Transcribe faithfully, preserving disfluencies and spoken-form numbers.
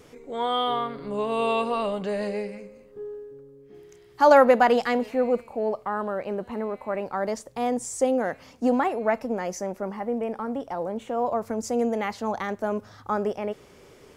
One more day. Hello everybody, I'm here with Cole Armour, independent recording artist and singer. You might recognize him from having been on The Ellen Show or from singing the national anthem on the N